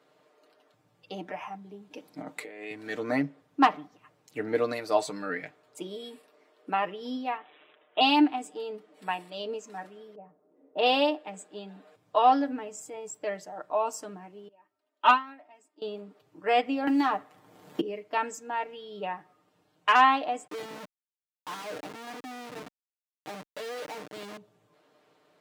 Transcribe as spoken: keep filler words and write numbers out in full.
Abraham Lincoln. Okay, middle name? Maria. Your middle name is also Maria? Sí, Maria. M as in, my name is Maria. A as in, all of my sisters are also Maria. R as in, ready or not, here comes Maria. I as in, I am Maria. And A as in,